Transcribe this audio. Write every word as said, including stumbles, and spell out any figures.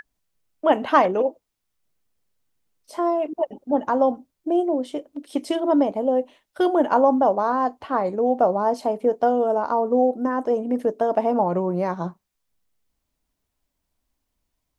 เหมือนถ่ายรูปใช่เหมือนเหมือนอารมณ์ไม่รู้ชื่อคิดชื่อขึ้นมาเมทได้เลยคือเหมือนอารมณ์แบบว่าถ่ายรูปแบบว่าใช้ฟิลเตอร์แล้วเอารูปหน้าตัวเองที่มีฟิลเตอร์ไปให้หมอดูอย่างเงี้ยค่ะ